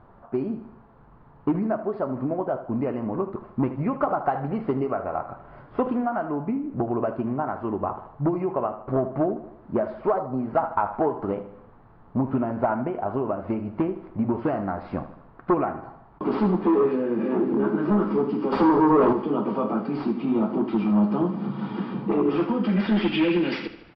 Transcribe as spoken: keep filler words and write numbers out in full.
pays et bien après ça mutu moko ta kundi ale moloto mais yoka ba kabili sende bazalaka soki ngana lobi bokoloba ki ngana zoloba boyoka ba propos ya soi-disant apôtre mutu na nzambe azoloba vérité liboso ya nation tolanda s'il vous plaît dans la préoccupation au retour à papa Patrice et puis apôtre Jonathan je crois que c'est ce que tu as dit